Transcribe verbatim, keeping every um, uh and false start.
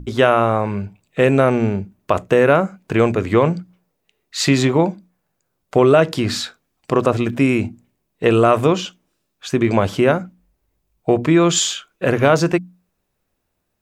για έναν πατέρα τριών παιδιών, σύζυγο, πολλάκις πρωταθλητή Ελλάδος στην πυγμαχία, ο οποίος εργάζεται